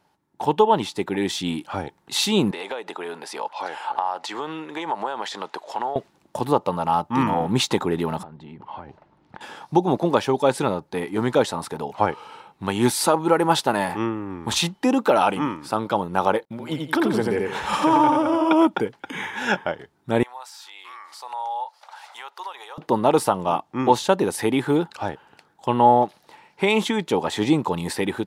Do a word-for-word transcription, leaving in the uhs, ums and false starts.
言葉にしてくれるし、はい、シーンで描いてくれるんですよ、はいはい、あ自分が今モヤモヤしてるのってこのことだったんだなっていうのを見せてくれるような感じ、うんはい、僕も今回紹介するのだって読み返したんですけど、はいまあ、揺さぶられましたね、うん、もう知ってるからある意味、うん、さんかんの流れもういっかんの先生ではーって、はい、なりますし、そのヨットノリがヨットになるさんがおっしゃってたセリフ、うんはい、この編集長が主人公に言うセリフっ